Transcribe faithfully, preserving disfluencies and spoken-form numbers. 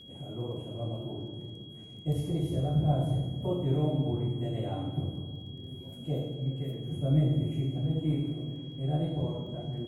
E allora sapevamo tutti. E scrisse la frase "Toti romboli deleato", che Michele giustamente cita nel libro e la riporta nel